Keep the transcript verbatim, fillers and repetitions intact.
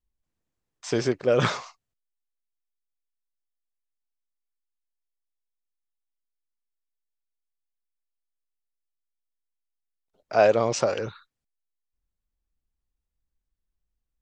Sí, sí, claro. A ver, vamos a ver.